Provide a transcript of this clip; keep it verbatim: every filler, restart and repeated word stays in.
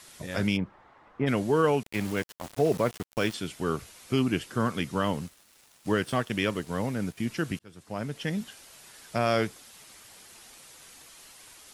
Yeah. I mean, in a world in which a whole bunch of places where food is currently grown, where it's not going to be able to grow in the future because of climate change, uh,